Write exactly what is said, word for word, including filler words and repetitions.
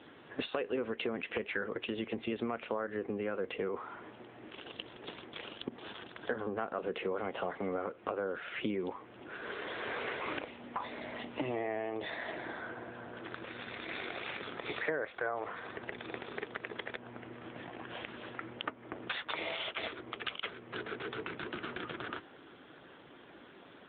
a slightly over two inch pitcher, which as you can see is much larger than the other two. Or not other two, what am I talking about? Other few. And the Peristome